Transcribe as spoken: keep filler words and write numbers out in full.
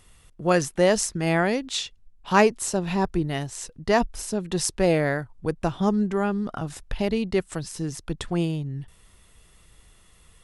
Was this marriage? Heights of happiness, depths of despair, with the humdrum of petty differences between.